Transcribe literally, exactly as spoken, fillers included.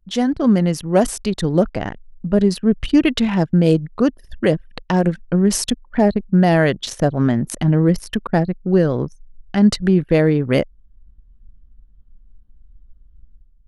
gentleman is rusty to look at, but is reputed to have made good thrift out of aristocratic marriage settlements and aristocratic wills, and to be very rich.